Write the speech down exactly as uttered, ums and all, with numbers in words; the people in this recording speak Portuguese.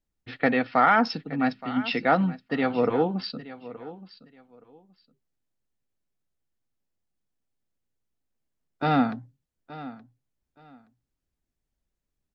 Ficaria fácil, e tudo mais pra gente chegar, não teria alvoroço. Ah,